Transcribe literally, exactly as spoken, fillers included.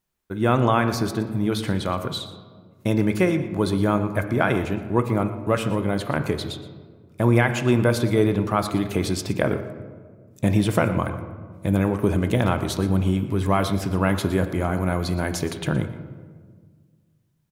a young line assistant in the U S Attorney's Office. Andy McCabe was a young F B I agent working on Russian organized crime cases. And we actually investigated and prosecuted cases together. And he's a friend of mine. And then I worked with him again, obviously, when he was rising through the ranks of the F B I when I was the United States Attorney.